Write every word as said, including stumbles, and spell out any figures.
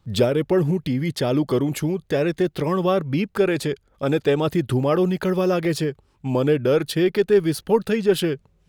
જ્યારે પણ હું ટીવી ચાલુ કરું છું, ત્યારે તે ત્રણ વાર બીપ કરે છે અને તેમાંથી ધુમાડો નીકળવા લાગે છે. મને ડર છે કે તે વિસ્ફોટ થઈ જશે.